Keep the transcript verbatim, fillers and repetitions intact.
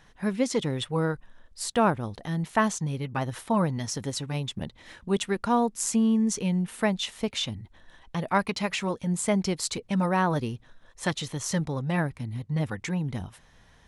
Her visitors were startled and fascinated by the foreignness of this arrangement, which recalled scenes in French fiction, and architectural incentives to immorality such as the simple American had never dreamed of.